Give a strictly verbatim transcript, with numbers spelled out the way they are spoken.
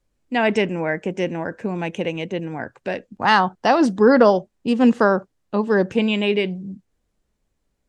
No, it didn't work. It didn't work. Who am I kidding? It didn't work. But wow, that was brutal, even for over opinionated